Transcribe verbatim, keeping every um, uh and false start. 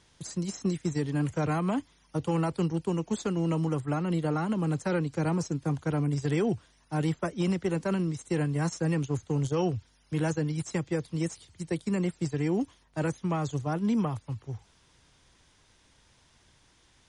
Tsy nisy ny fijerena ny karama. Atao anatin'ny roa taona kosa no namolavolana ny lalàna manatsara ny karama sy ny tambin-karaman'izy ireo ary efa eny am-pelantana ny ministeran'ny asa zany amin'izao fotoana izao. Milaza ny tsy hampiato ny hetsika mpitakina nefa izy ireo raha tsy mahazo valiny mahafampo.